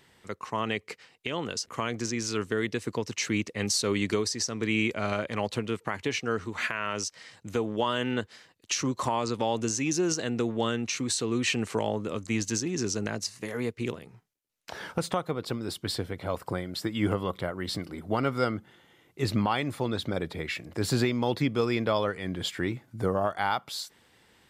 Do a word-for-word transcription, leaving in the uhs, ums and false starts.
A chronic illness. Chronic diseases are very difficult to treat, and so you go see somebody, uh, an alternative practitioner who has the one true cause of all diseases and the one true solution for all of these diseases, and that's very appealing. Let's talk about some of the specific health claims that you have looked at recently. One of them is mindfulness meditation. This is a multi-billion dollar industry. There are apps.